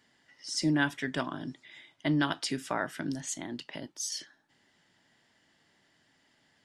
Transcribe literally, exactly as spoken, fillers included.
soon after dawn, and not too far from the sand pits.